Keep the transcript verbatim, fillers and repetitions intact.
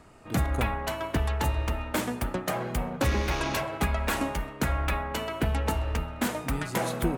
دوت كوم. Music Studio.